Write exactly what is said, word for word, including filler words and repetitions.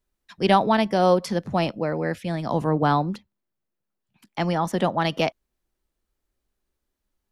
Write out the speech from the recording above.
We don't want to go to the point where we're feeling overwhelmed. And we also don't want to get